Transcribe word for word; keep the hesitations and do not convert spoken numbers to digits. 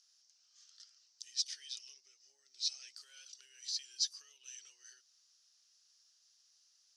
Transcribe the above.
these trees a little bit more in this high grass. Maybe I see this crow laying over here.